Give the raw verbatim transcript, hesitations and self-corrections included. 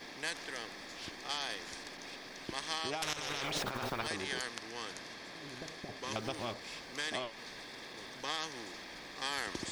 Netram, I, Mahabharata, mighty armed one, Bahu, many, Bahu, arms,